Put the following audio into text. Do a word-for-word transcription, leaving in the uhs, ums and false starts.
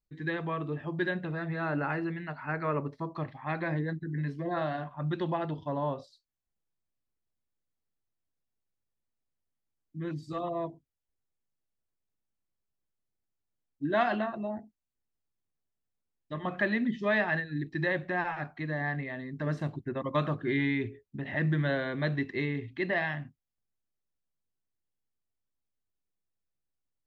ابتدائي برضه الحب ده انت فاهم، هي لا عايزه منك حاجه ولا بتفكر في حاجه، هي انت بالنسبه لها حبيتوا بعض وخلاص. بالظبط. لا لا لا. طب ما تكلمني شويه عن الابتدائي بتاعك كده، يعني يعني انت مثلا كنت درجاتك ايه، بتحب م- ماده ايه كده يعني؟